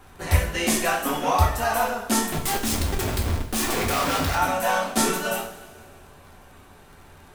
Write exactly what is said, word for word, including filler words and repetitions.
And they've got no water. We're gonna bow down to the